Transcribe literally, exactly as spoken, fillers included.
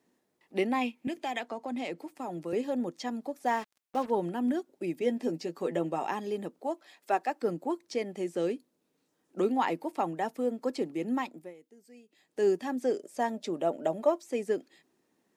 Đến nay, nước ta đã có quan hệ quốc phòng với hơn một trăm quốc gia, bao gồm năm nước Ủy viên Thường trực Hội đồng Bảo an Liên Hợp Quốc và các cường quốc trên thế giới. Đối ngoại quốc phòng đa phương có chuyển biến mạnh về tư duy, từ tham dự sang chủ động đóng góp xây dựng,